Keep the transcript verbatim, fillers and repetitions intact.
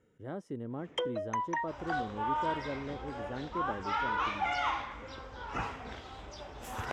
ह्या सिनेमांत ट्रिझाचें पात्र मनोविकार जाल्ले एक जाणटे बायलेचें आंकिल्लें.